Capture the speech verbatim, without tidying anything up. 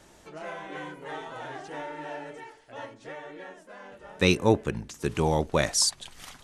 They opened the door west.